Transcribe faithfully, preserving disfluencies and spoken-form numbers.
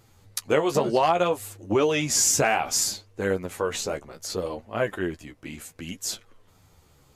There was a lot of Willie sass there in the first segment, so I agree with you. Beef beats.